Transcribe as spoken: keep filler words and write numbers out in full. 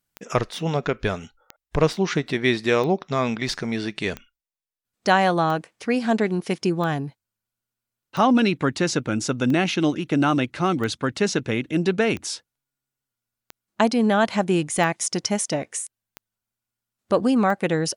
Арцуна Копян. Прослушайте весь диалог на английском языке. Dialogue three fifty-one. How many participants of the National Economic Congress participate in debates? I do not have the exact statistics. But we marketers